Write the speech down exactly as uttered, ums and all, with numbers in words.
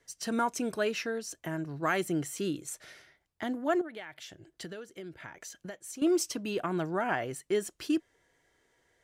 to melting glaciers and rising seas. And one reaction to those impacts that seems to be on the rise is people